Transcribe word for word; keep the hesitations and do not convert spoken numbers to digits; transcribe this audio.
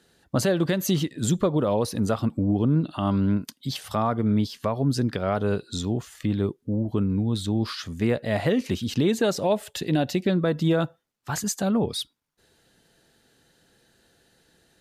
Marcel, du kennst dich super gut aus in Sachen Uhren. Ähm, ich frage mich, warum sind gerade so viele Uhren nur so schwer erhältlich? Ich lese das oft in Artikeln bei dir. Was ist da los?